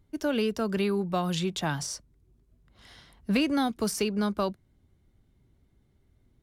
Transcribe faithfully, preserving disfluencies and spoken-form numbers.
to leto gre v božji čas. Vedno posebno pa